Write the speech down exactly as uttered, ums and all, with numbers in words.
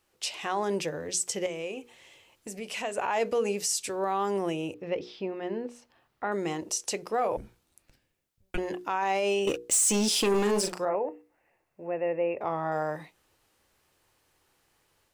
challengers today is because I believe strongly that humans are meant to grow. When I see humans grow, whether they are